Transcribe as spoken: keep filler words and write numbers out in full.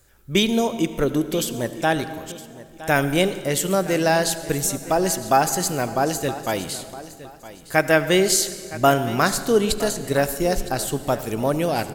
Vino y productos metálicos. También es una de las principales bases navales del país. Cada vez van más turistas gracias a su patrimonio artístico.